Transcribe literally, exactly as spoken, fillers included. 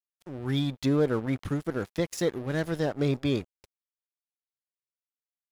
redo it or reproof it or fix it, whatever that may be.